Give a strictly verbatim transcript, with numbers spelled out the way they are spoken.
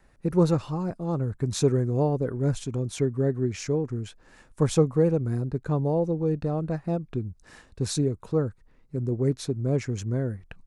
It was a high honour, considering all that rested on Sir Gregory's shoulders, for so great a man to come all the way down to Hampton to see a clerk in the Weights and Measures married.